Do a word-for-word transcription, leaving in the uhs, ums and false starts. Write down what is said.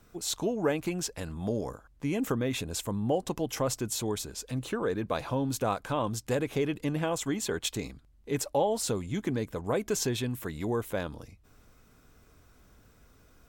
school rankings, and more. The information is from multiple trusted sources and curated by Homes dot com's dedicated in-house research team. It's all so you can make the right decision for your family.